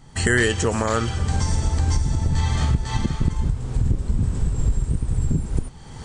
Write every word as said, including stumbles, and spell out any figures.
Period, Jomon.